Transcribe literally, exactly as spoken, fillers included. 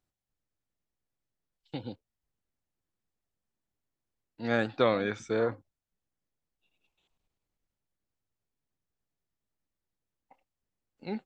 É, então, isso é.